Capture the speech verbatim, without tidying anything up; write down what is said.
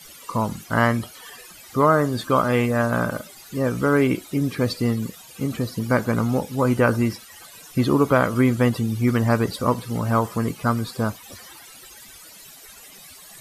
com, and Brian's got a uh, yeah very interesting interesting background, and what what he does is he's all about reinventing human habits for optimal health when it comes to